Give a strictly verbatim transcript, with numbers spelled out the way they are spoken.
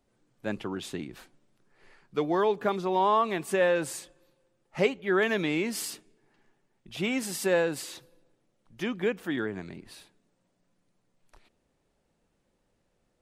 than to receive. The world comes along and says, hate your enemies. Jesus says, do good for your enemies.